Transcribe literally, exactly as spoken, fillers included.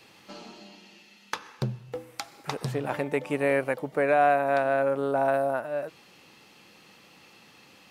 Si la gente quiere recuperar la,